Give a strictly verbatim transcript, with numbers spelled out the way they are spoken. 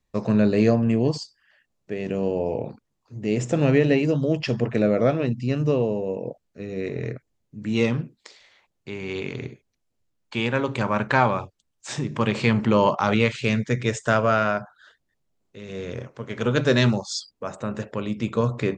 o con la ley Omnibus, pero de esta no había leído mucho porque la verdad no entiendo eh, bien eh, qué era lo que abarcaba. Si, por ejemplo, había gente que estaba, eh, porque creo que tenemos bastantes políticos que